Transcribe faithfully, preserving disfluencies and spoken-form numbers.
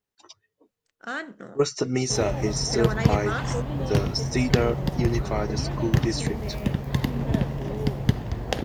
West Mesa is served by the Cedar Unified School District.